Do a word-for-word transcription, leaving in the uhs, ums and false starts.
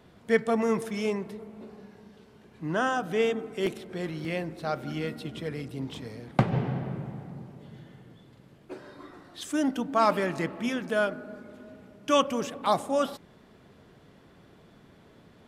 Pe pământ fiind, n-avem experiența vieții celei din cer. Sfântul Pavel, de pildă, totuși a fost